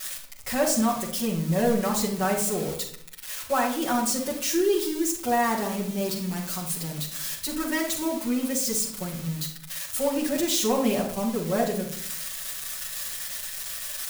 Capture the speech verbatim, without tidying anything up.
Curse not the king, no, not in thy thought. Why, he answered that truly he was glad I had made him my confidant, to prevent more grievous disappointment, for he could assure me upon the word of a